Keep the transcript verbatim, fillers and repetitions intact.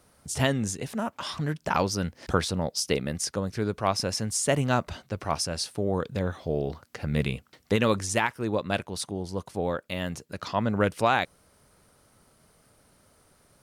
tens, if not one hundred thousand personal statements going through the process and setting up the process for their whole committee. They know exactly what medical schools look for and the common red flag.